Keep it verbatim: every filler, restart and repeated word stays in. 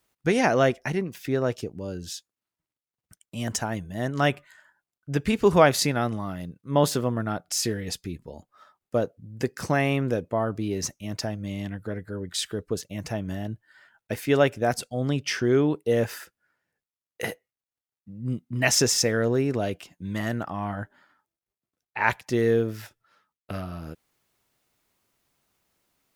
but yeah, like I didn't feel like it was anti-men. Like the people who I've seen online, most of them are not serious people, but the claim that Barbie is anti-man or Greta Gerwig's script was anti-men, I feel like that's only true if necessarily like men are active, uh,